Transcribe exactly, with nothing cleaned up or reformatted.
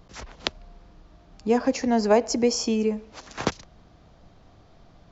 я хочу назвать тебя сири